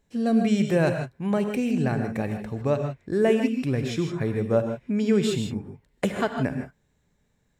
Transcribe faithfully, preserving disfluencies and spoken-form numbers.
ꯂꯝꯕꯤꯗ ꯃꯥꯏꯀꯩ ꯂꯥꯟꯅ ꯒꯥꯔꯤ ꯊꯧꯕ ꯂꯥꯏꯔꯤꯛ ꯂꯥꯏꯁꯨ ꯍꯩꯔꯕ ꯃꯤꯑꯣꯏꯁꯤꯡꯕꯨ ꯑꯩꯍꯥꯛꯅ